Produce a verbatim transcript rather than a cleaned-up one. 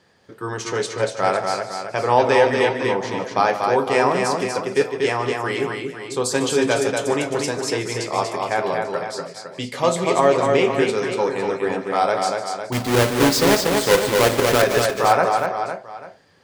Groomer's Choice Pest Products have an all-day every day promotion of buy four gallons, get the fifth gallon free. So essentially that's a twenty percent savings off the catalog price. Because we are the makers of the Coat Handler brand products, we do have free samples. So if you'd like to try this product,